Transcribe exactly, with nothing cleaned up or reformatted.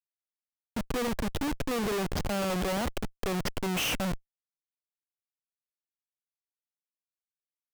Какие книги написала Эдуард Успенский еще?